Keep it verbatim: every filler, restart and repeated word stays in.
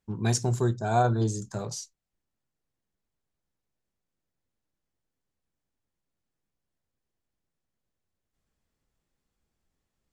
mais confortáveis e tal.